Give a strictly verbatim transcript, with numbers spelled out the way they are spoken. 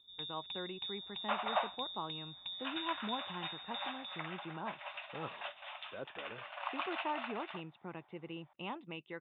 Resolve thirty-three percent of your support volume, so you have more time for customers who need you most. Oh, that's better. Supercharge your team's productivity and make your